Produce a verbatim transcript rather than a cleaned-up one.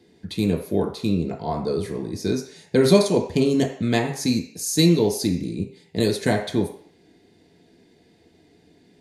thirteen of fourteen on those releases. There was also a Pain Maxi single C D, and it was track two of